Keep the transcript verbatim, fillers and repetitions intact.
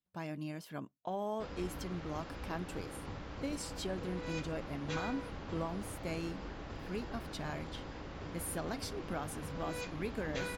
pioneers from all Eastern Bloc countries. These children enjoy a month-long stay free of charge. The selection process was rigorous